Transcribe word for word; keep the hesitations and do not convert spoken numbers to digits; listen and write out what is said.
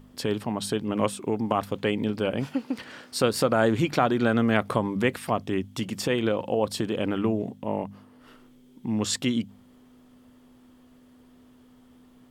tale for mig selv, men også åbenbart for Daniel der, ikke? så, så der er jo helt klart et eller andet med at komme væk fra det digitale over til det analoge, og måske